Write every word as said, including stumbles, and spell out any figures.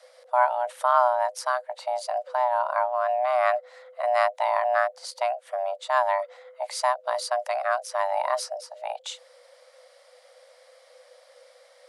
For it would follow that Socrates and Plato are one man, and that they are not distinct from each other, except by something outside the essence of each.